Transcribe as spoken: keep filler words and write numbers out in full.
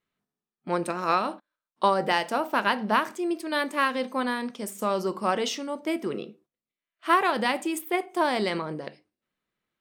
منتها عادت‌ها فقط وقتی میتونن تغییر کنن که سازوکارشون رو بدونیم. هر عادتی سه تا المان داره.